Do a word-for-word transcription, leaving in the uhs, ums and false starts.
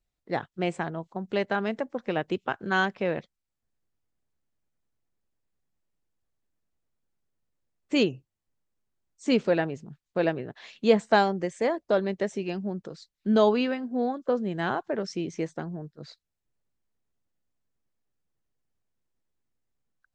Ya, me sanó completamente porque la tipa nada que ver. Sí, sí, fue la misma, fue la misma. Y hasta donde sea, actualmente siguen juntos. No viven juntos ni nada, pero sí, sí están juntos.